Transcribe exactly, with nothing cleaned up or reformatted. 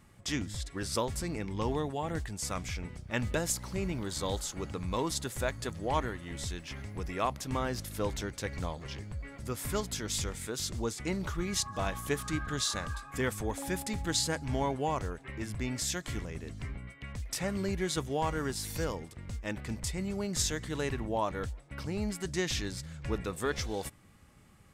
reduced, resulting in lower water consumption and best cleaning results with the most effective water usage with the optimized filter technology. The filter surface was increased by fifty percent, therefore fifty percent more water is being circulated. ten liters of water is filled, and continuing circulated water cleans the dishes with the virtual